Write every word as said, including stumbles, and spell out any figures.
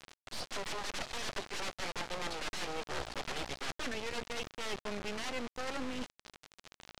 Bueno, yo creo que hay que combinar en todos los ministerios